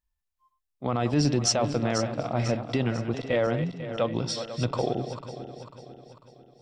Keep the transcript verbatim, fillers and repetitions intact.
When I visited South America, I had dinner with Aaron, Douglas, Nicole.